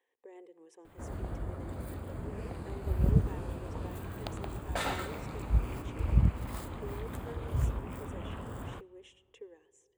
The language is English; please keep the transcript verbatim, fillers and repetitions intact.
Brandon was on his feet again, and the low valley was wrapping himself out of the sleep she, who returned in some possession where she wished to rest.